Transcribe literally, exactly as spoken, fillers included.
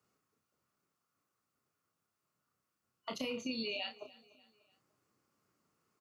अच्छा इसीलिए